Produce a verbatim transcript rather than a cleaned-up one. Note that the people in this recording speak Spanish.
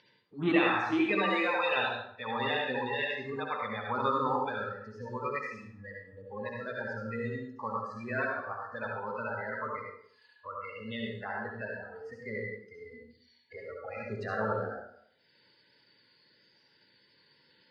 Mira, sí que me llega buena. Te voy a, te voy a decir una porque me acuerdo no, pero estoy seguro que si me, me pones una canción de él conocida, capaz que te la puedo tararear porque, porque es inevitable a veces que, que, que lo puedes escuchar o